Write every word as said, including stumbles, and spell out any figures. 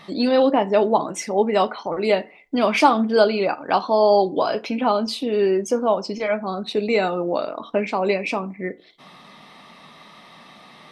因为我感觉网球比较考验那种上肢的力量，然后我平常去，就算我去健身房去练，我很少练上肢。